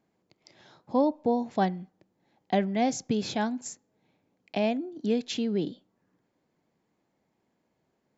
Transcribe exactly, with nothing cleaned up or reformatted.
Ho Poh Fun Ernest P Shanks and Yeh Chi Wei